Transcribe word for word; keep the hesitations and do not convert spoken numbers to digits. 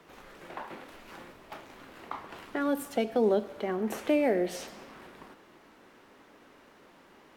Now let's take a look downstairs.